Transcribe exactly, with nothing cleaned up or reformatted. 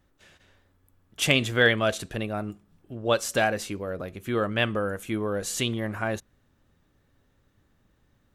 change very much depending on what status you were. Like if you were a member, if you were a senior in high school,